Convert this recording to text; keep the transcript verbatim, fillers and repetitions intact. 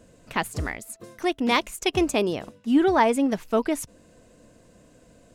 customers. Click Next to continue. Utilizing the Focus